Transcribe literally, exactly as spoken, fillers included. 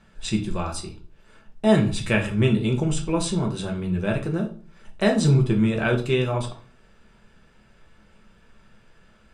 situatie. En ze krijgen minder inkomstenbelasting, want er zijn minder werkenden. En ze moeten meer uitkeren als